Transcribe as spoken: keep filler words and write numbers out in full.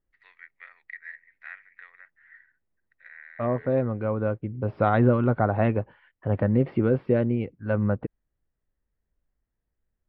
توبك بقى وكده، يعني انت عارف الجو ده. اه آه. فاهم الجو ده اكيد، بس عايز اقول لك على حاجه. انا كان نفسي بس يعني لما